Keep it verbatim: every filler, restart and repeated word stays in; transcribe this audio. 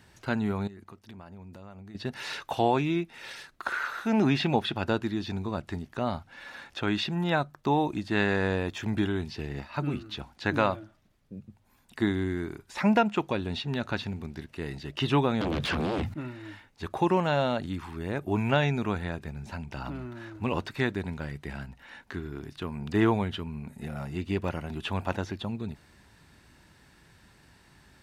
비슷한 유형의 것들이 많이 온다는 게 이제 거의 큰 의심 없이 받아들여지는 것 같으니까 저희 심리학도 이제 준비를 이제 하고 음. 있죠. 제가 네. 그 상담 쪽 관련 심리학 하시는 분들께 이제 기조 강연 요청이 음. 이제 코로나 이후에 온라인으로 해야 되는 상담을 음. 어떻게 해야 되는가에 대한 그 좀 내용을 좀 얘기해봐라라는 요청을 받았을 정도니까.